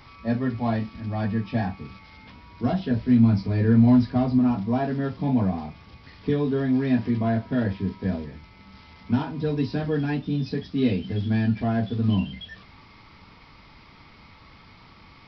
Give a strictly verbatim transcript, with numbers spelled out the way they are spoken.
Edward White, and Roger Chaffee. Russia, three months later, mourns cosmonaut Vladimir Komarov, killed during re-entry by a parachute failure. Not until December nineteen sixty-eight does man try for the moon.